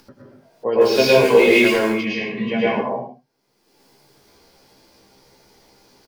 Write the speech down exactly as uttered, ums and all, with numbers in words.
or the Central Asia region in general.